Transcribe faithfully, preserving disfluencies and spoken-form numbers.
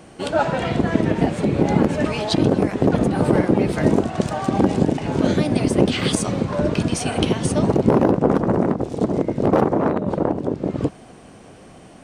There's a bridge in Europe. It's over a river. Behind there's a castle. Can you see the castle?